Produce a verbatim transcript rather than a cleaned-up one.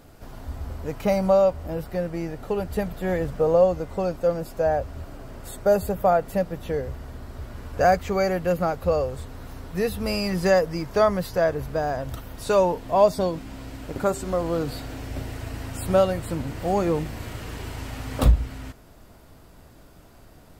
it came up, and it's going to be the coolant temperature is below the coolant thermostat specified temperature. The actuator does not close. This means that the thermostat is bad. So also the customer was smelling some oil.